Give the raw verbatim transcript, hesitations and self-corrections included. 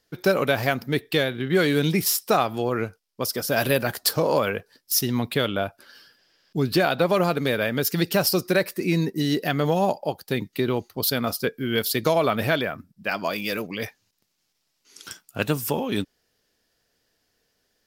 och det har hänt mycket. Du gör ju en lista, vår, vad ska jag säga, redaktör Simon Kölle. Och jävlar vad du hade med dig. Men ska vi kasta oss direkt in i M M A och tänker då på senaste U F C-galan i helgen. Det var ingen rolig. Nej, det var ju